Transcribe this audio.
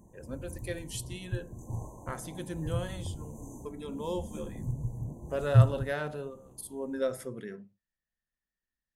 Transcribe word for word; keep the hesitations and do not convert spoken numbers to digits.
É uma empresa que quer investir há cinquenta milhões num pavilhão novo para alargar a sua unidade fabril.